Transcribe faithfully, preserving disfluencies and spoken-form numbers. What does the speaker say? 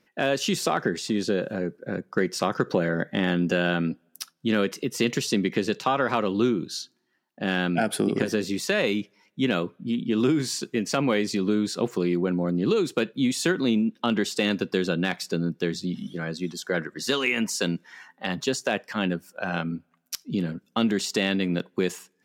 Uh, she's soccer. She's a, a, a great soccer player. And, um, you know, it's, it's interesting because it taught her how to lose. Um, Absolutely. Because as you say, you know, you, you lose in some ways, you lose, hopefully you win more than you lose, but you certainly understand that there's a next and that there's, you know, as you described it, resilience and, and just that kind of, um, you know, understanding that with